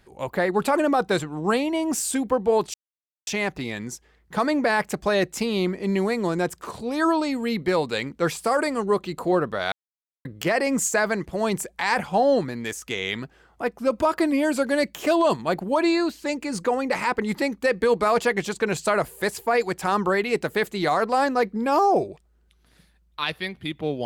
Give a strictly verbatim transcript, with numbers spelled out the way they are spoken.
Okay, we're talking about the reigning Super Bowl ch- champions coming back to play a team in New England that's clearly rebuilding. They're starting a rookie quarterback, getting seven points at home in this game. Like, the Buccaneers are going to kill them. Like, what do you think is going to happen? You think that Bill Belichick is just going to start a fist fight with Tom Brady at the fifty-yard line? Like, no. I think people